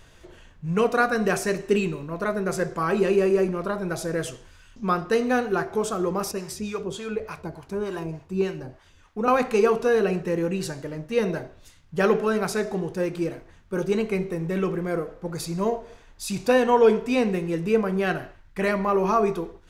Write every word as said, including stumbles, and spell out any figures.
No traten de hacer trino, no traten de hacer pa' ahí, ahí, ahí, ahí, no traten de hacer eso. Mantengan las cosas lo más sencillo posible hasta que ustedes las entiendan. Una vez que ya ustedes la interiorizan, que la entiendan, ya lo pueden hacer como ustedes quieran. Pero tienen que entenderlo primero, porque si no, si ustedes no lo entienden y el día de mañana crean malos hábitos,